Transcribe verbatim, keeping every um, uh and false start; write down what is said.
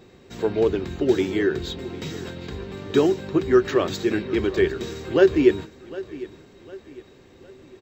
for more than forty years. Don't put your trust in an imitator. Let the